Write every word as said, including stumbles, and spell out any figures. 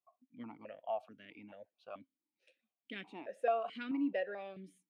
we're not going to offer that, you know, so. Gotcha. So how many bedrooms